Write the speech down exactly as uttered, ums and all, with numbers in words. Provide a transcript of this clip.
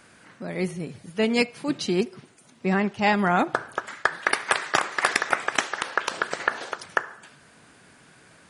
Where is he? Zdeněk Fučík, behind camera.